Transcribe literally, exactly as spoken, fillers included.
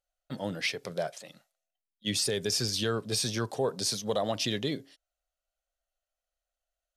ownership of that thing. You say, this is your, this is your court. This is what I want you to do.